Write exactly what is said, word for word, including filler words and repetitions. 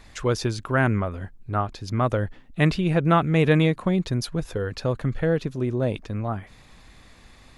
which was his grandmother, not his mother, and he had not made any acquaintance with her till comparatively late in life.